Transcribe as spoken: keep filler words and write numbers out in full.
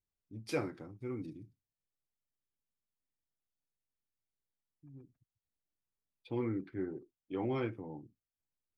있지 않을까요? 새로운 일이. 음. 저는 그 영화에서